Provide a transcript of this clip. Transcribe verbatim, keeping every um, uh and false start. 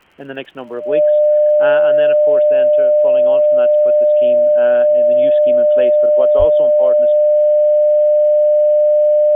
in the next number of weeks. Uh, and then, of course, then to following on from that, to put the scheme, uh, the new scheme in place. But what's also important is